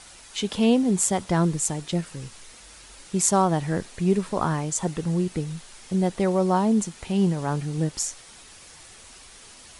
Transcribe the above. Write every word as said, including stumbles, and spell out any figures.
She came and sat down beside Geoffrey. He saw that her beautiful eyes had been weeping, and that there were lines of pain around her lips.